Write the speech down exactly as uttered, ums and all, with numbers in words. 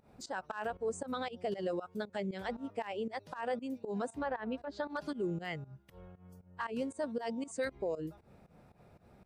siya para po sa mga ikalalawak ng kanyang adhikain at para din po mas marami pa siyang matulungan. Ayon sa vlog ni Sir Paul,